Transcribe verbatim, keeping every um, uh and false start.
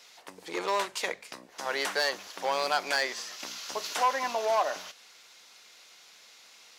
Give it a little kick. What do you think? It's boiling up nice. What's floating in the water?